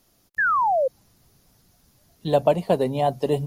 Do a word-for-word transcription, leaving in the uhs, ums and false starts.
La pareja tenía tres